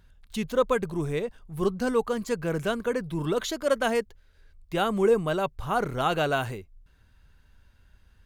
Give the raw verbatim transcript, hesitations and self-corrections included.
चित्रपटगृहे वृद्ध लोकांच्या गरजांकडे दुर्लक्ष करत आहेत, त्यामुळे मला फार राग आला आहे.